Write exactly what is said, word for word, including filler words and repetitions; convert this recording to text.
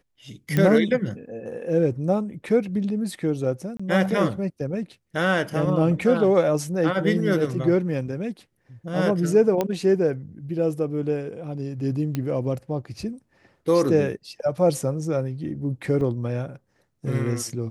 Kör öyle Nan, mi? e, evet, nankör bildiğimiz kör zaten. Ha Nankör tamam. ekmek demek. Ha Yani tamam. nankör de o Ha. aslında Ha ekmeğin bilmiyordum nimeti bak. görmeyen demek. Ha Ama bize de tamam. onu şey de biraz da böyle hani dediğim gibi abartmak için Doğrudur. işte şey yaparsanız hani ki bu kör olmaya e, Hmm. vesile olur.